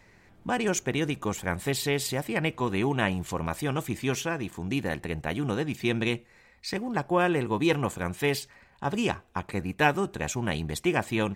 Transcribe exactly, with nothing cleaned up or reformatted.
Varios periódicos franceses se hacían eco de una información oficiosa difundida el treinta y uno de diciembre, según la cual el gobierno francés habría acreditado, tras una investigación,